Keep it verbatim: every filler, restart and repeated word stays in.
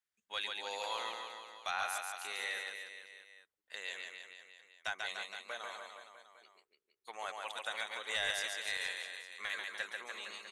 voleibol, básquet, eh, también, bueno, como deporte también podría decir que me gusta el running,